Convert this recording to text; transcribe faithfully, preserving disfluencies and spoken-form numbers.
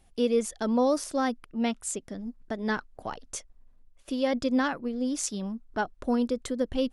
It is almost like Mexican, but not quite. Thea did not release him, but pointed to the paper.